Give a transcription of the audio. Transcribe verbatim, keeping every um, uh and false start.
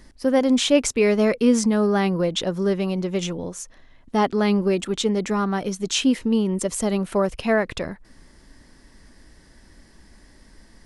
So that in Shakespeare there is no language of living individuals, that language which in the drama is the chief means of setting forth character.